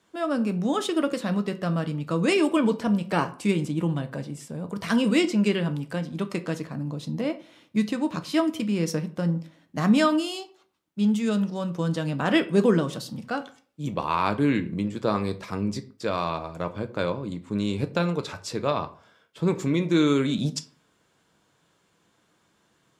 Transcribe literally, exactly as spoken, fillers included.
투명한 게 무엇이 그렇게 잘못됐단 말입니까? 왜 욕을 못합니까? 뒤에 이제 이런 말까지 있어요. 그리고 당이 왜 징계를 합니까? 이렇게까지 가는 것인데 유튜브 박시영 티비에서 했던 남영희 민주연구원 부원장의 말을 왜 골라오셨습니까? 이 말을 민주당의 당직자라고 할까요? 이분이 했다는 것 자체가 저는 국민들이 이